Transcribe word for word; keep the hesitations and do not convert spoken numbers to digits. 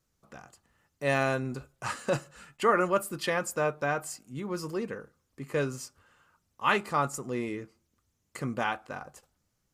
that. And Jordan, what's the chance that that's you as a leader? Because I constantly combat that.